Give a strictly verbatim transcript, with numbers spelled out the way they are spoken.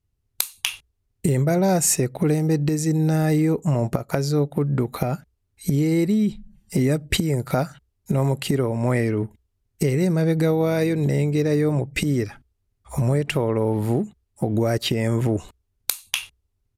Embalaasi ekulembedde zinnaayo mu mpaka z'okudduka y'eri eya ppinka n'omukira omweru era emabega waayo nnengerayo omupiira omwetooloovu ogwa kyenvu.